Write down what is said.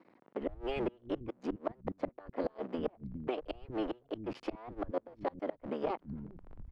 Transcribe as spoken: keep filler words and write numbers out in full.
रंगे दी एक जीवंत छटा खिला दी है ते ए मिगी एक शैल मदद सच रख दी है।